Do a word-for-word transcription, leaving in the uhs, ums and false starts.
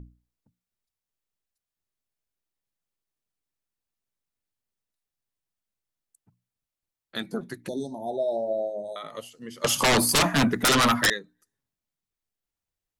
انت بتتكلم على أش... مش اشخاص، صح؟ انت بتتكلم على حاجات.